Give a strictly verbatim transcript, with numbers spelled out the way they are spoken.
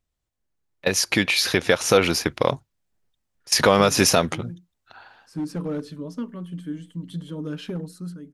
Est-ce que tu serais faire ça? Je sais pas. C'est quand même assez simple. Ouais. C'est c'est relativement simple, hein. Tu te fais juste une petite viande hachée en sauce avec